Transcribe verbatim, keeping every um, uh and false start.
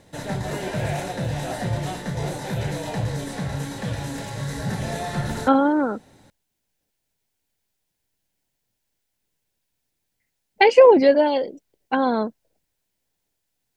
啊，但是我觉得，嗯。